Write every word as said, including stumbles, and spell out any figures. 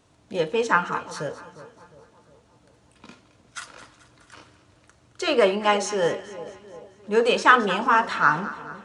也非常好吃。这个应该是有点像棉花糖，